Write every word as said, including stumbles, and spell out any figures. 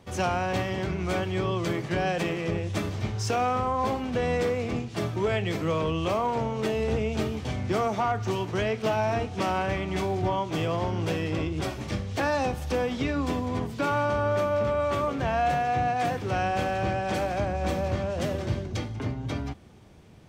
Time when you'll regret it. Someday when you grow lonely, your heart will break like mine. You'll want me only after you've gone at last.